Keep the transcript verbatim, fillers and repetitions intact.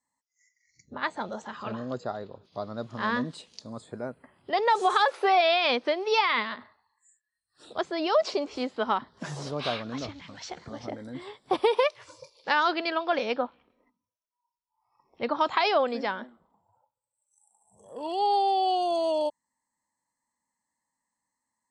马上都杀好了。等我加一个，把那的旁边冷起，等我吹冷。冷了不好吃哎，真的呀。我是友情提示哈。你给我加一个冷的。我先来，我先来，我先来。嘿嘿嘿，来，我给你弄个那个，那个好太哟，你讲。哦。